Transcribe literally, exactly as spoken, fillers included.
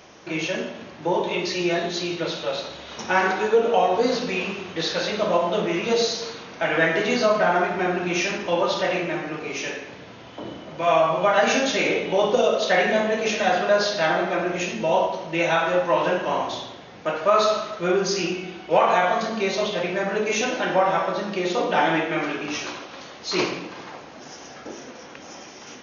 both in C and C plus plus, and we will always be discussing about the various advantages of dynamic memory allocation over static memory allocation. But, but I should say both the static memory allocation as well as dynamic memory allocation, both they have their pros and cons. But first we will see what happens in case of static memory allocation and what happens in case of dynamic memory allocation. See.